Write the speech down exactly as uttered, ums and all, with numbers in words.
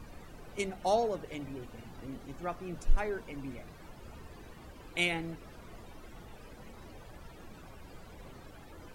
in all of N B A games, and throughout the entire N B A. And